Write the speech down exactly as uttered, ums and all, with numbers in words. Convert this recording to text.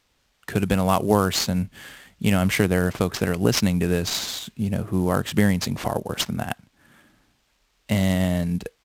could have been a lot worse. And, you know, I'm sure there are folks that are listening to this, you know, who are experiencing far worse than that. And